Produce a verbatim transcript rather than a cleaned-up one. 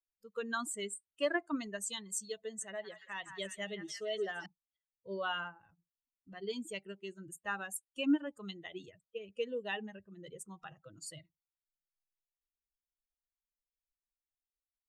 tú conoces, ¿qué recomendaciones si yo pensara viajar, ya sea a Venezuela o a Valencia, creo que es donde estabas? ¿Qué me recomendarías? ¿Qué, qué lugar me recomendarías como para conocer?